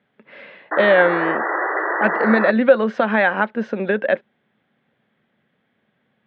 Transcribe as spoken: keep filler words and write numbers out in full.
øhm, og, men alligevel så har jeg haft det sådan lidt, at